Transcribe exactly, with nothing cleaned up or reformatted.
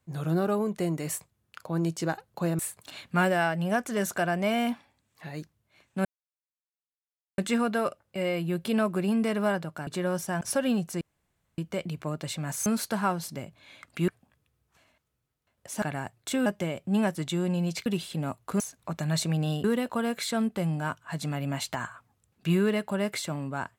ノロノロ運転です。こんにちは、小山です。まだにがつですからね。はい。後ほど、えー、雪のグリンデルワルドから一郎さんソリについてリポートします。ムンストハウスでビューさから中華亭にがつじゅうににちクリヒのクンスお楽しみに。ビューレコレクション展が始まりました。ビューレコレクションは